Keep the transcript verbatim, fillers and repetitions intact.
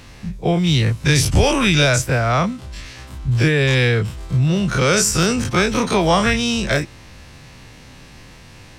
o mie. Deci sporurile astea de muncă sunt pentru că oamenii...